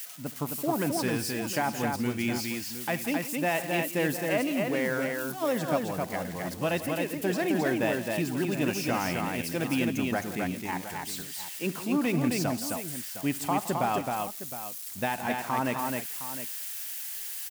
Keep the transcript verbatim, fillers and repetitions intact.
the performances in Chaplin's movies, I think, I think that, that if there's, there's anywhere, anywhere, well, there's a couple of categories, but I think if, if there's anywhere that, that he's really going to shine, shine, it's going to be in directing actors, including, including himself. himself. We've talked about, about that iconic, iconic